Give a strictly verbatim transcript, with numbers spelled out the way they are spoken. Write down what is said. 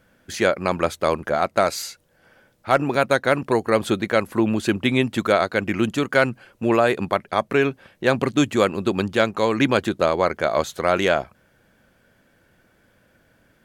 usia enam belas tahun ke atas. Han mengatakan program suntikan flu musim dingin juga akan diluncurkan mulai empat April yang bertujuan untuk menjangkau lima juta warga Australia.